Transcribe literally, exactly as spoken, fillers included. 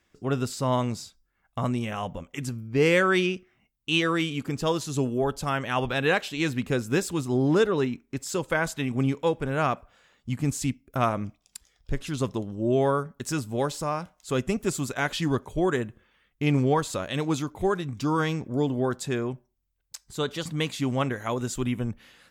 What are the songs on the album? It's very eerie. You can tell this is a wartime album, and it actually is, because this was literally, it's so fascinating. When you open it up, you can see um, pictures of the war. It says Warsaw. So I think this was actually recorded in Warsaw, and it was recorded during World War Two. So it just makes you wonder how this would even